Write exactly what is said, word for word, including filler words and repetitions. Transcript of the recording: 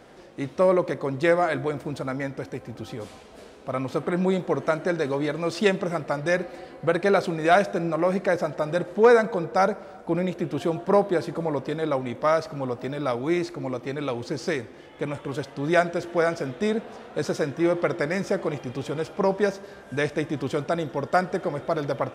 y todo lo que conlleva el buen funcionamiento de esta institución. Para nosotros es muy importante el de Gobierno Siempre Santander, ver que las unidades tecnológicas de Santander puedan contar con una institución propia, así como lo tiene la Unipaz, como lo tiene la U I S, como lo tiene la U C C, que nuestros estudiantes puedan sentir ese sentido de pertenencia con instituciones propias de esta institución tan importante como es para el departamento.